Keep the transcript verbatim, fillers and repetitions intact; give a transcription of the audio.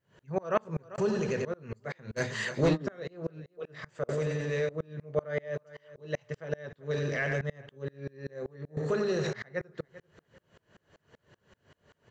هو رغم كل جدول المزدحم ده والبتاع إيه وال والحف وال والمباريات والاحتفالات والإعلانات وال وال وكل الحاجات الت